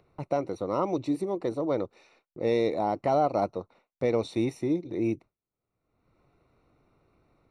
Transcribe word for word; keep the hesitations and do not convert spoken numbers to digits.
Bastante, sonaba muchísimo que eso, bueno, eh, a cada rato. Pero sí, sí, y